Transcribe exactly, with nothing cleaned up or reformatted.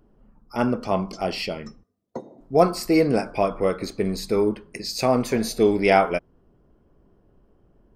and the pump as shown. Once the inlet pipework has been installed, it's time to install the outlet.